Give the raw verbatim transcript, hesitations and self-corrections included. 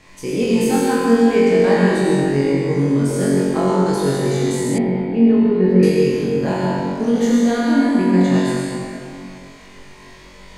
İşte yeni insan hakları ve temel özgürlüklerin korunması Avrupa Sözleşmesi'nin bin dokuz yüz elli yılında kuruluşundan hemen birkaç ay